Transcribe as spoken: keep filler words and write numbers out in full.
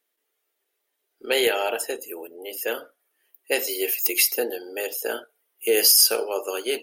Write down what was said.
Ma yeɣra tadiwennit-a, ad yaf deg-s tanemmirt-a i as-ttawaḍeɣ yal ass.